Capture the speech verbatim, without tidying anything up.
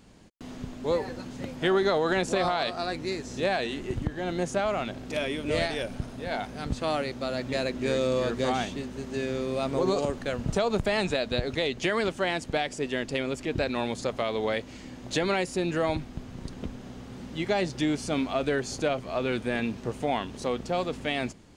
Well, yeah, here we go. We're going to say well, hi. I like this. Yeah, you, you're going to miss out on it. Yeah, you have no yeah. idea. Yeah. I'm sorry, but I got to go. You're, you're I got fine. shit to do. I'm well, a look, worker. Tell the fans that. that. Okay, Jeremy LaFrance, Backstage Entertainment. Let's get that normal stuff out of the way. Gemini Syndrome, you guys do some other stuff other than perform. So tell the fans